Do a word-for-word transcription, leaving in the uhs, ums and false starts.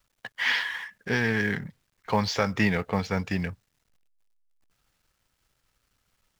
Eh, Constantino, Constantino.